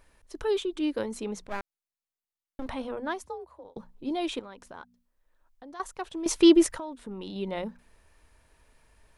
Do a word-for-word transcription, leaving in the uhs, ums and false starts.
Suppose you do go and see Miss Brown and pay her a nice long call. You know she likes that. And ask after Miss Phoebe's cold from me, you know.